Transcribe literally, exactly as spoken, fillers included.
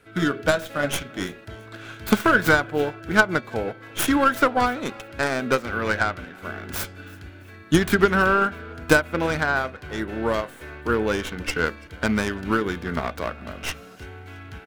who your best friend should be. So for example, we have Nicole. She works at Y Incorporated and doesn't really have any friends. YouTube and her definitely have a rough relationship, and they really do not talk much.